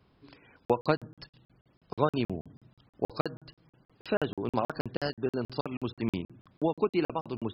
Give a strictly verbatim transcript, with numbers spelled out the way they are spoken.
وقد غنموا وقد فازوا، المعركة انتهت بالانتصار للمسلمين، وقتل بعض المسلمين